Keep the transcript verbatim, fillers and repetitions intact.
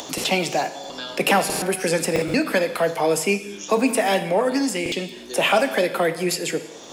to change that. The council members presented a new credit card policy, hoping to add more organization to how the credit card use is reported.